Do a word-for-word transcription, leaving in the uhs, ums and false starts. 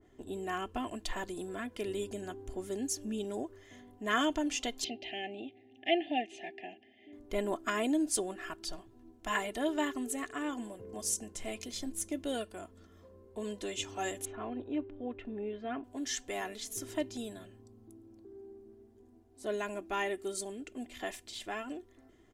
in Narba und Tarima gelegener Provinz Mino, nahe beim Städtchen Tani, ein Holzhacker, der nur einen Sohn hatte. Beide waren sehr arm und mussten täglich ins Gebirge, um durch Holzhauen ihr Brot mühsam und spärlich zu verdienen. Solange beide gesund und kräftig waren,